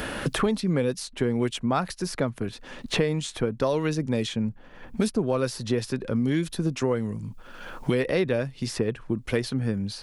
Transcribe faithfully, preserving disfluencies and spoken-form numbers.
twenty minutes during which Mark's discomfort changed to a dull resignation, Mister Waller suggested a move to the drawing room, where Ada, he said, would play some hymns.